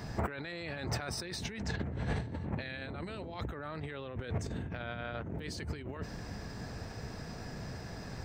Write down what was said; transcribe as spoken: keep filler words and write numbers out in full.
Grenay and Tassay Street, and I'm gonna walk around here a little bit, uh, basically work